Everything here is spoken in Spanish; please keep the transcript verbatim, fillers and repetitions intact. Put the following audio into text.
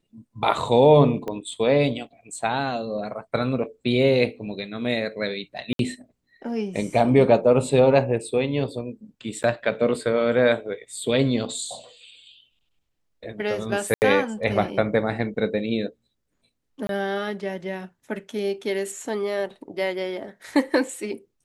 bajón, con sueño, cansado, arrastrando los pies, como que no me revitaliza. Uy, En cambio, sí. catorce horas de sueño son quizás catorce horas de sueños, Pero es entonces es bastante. bastante más entretenido. Ah, ya, ya. ¿Por qué quieres soñar? Ya, ya, ya. Sí.